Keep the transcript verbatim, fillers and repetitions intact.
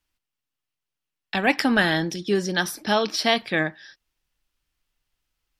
I recommend using a spell checker